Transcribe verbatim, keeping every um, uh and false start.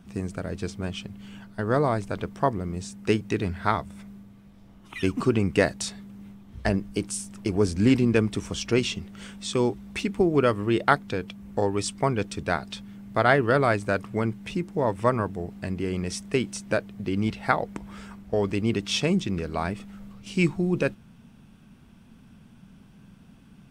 things that I just mentioned, I realized that the problem is they didn't have, they couldn't get, and it's it was leading them to frustration. So people would have reacted or responded to that. But I realized that when people are vulnerable and they're in a state that they need help or they need a change in their life, he who that